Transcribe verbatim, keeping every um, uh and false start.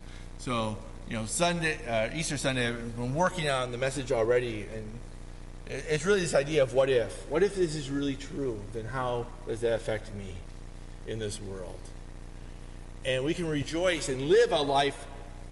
So, you know, Sunday, uh, Easter Sunday, I've been working on the message already, and it's really this idea of what if. What if this is really true? Then how does that affect me in this world? And we can rejoice and live a life